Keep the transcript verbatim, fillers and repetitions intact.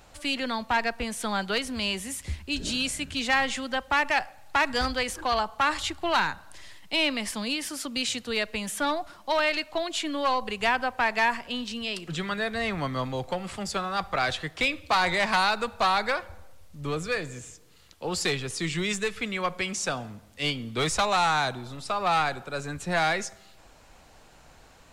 filho não paga pensão há dois meses e disse que já ajuda paga, pagando a escola particular. Emerson, isso substitui a pensão ou ele continua obrigado a pagar em dinheiro? De maneira nenhuma, meu amor. Como funciona na prática? Quem paga errado, paga duas vezes. Ou seja, se o juiz definiu a pensão em dois salários, um salário, trezentos reais,